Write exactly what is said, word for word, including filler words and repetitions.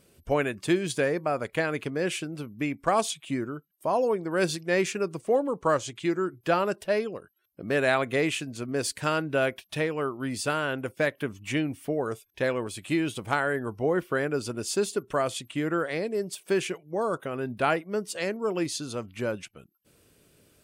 Appointed Tuesday by the county commission to be prosecutor following the resignation of the former prosecutor, Donna Taylor. Amid allegations of misconduct, Taylor resigned effective June fourth. Taylor was accused of hiring her boyfriend as an assistant prosecutor and insufficient work on indictments and releases of judgment.